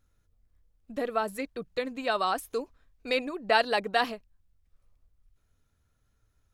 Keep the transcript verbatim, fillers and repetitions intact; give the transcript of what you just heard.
ਦਰਵਾਜ਼ੇ ਟੁੱਟਣ ਦੀ ਆਵਾਜ਼ ਤੋਂ ਮੈਨੂੰ ਡਰ ਲੱਗਦਾ ਹੈ।